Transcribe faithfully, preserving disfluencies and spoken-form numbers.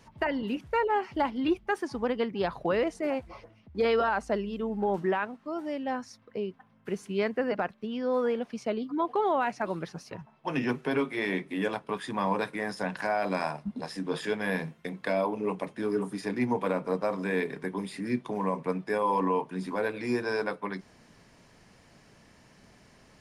están listas las, las listas. Se supone que el día jueves eh, ya iba a salir humo blanco de las eh, presidentes de partido del oficialismo. ¿Cómo va esa conversación? Bueno, yo espero que, que ya en las próximas horas queden zanjadas la, las situaciones en cada uno de los partidos del oficialismo para tratar de, de coincidir, como lo han planteado los principales líderes de la colectividad